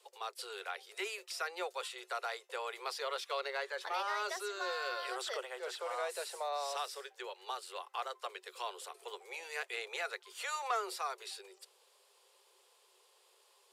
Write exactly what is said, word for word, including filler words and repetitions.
松浦秀幸さんにお越しいただいております。よろしくお願いいたします。よろしくお願いいたします。さあ、それではまずは改めて川野さん、この宮、えー、宮崎ヒューマンサービスに